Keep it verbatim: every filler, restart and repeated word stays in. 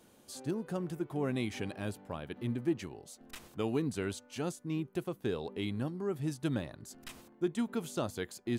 still come to the coronation as private individuals. The Windsors just need to fulfill a number of his demands. The Duke of Sussex is